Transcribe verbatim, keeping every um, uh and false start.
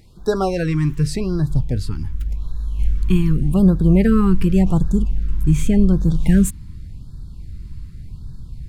tema de la alimentación en estas personas? Eh, bueno, primero quería partir diciendo que el cáncer